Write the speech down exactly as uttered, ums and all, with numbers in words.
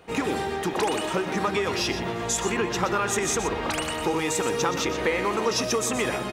경우 두꺼운 털 귀마개 역시 소리를 차단할 수 있으므로 도로에서는 잠시 빼놓는 것이 좋습니다.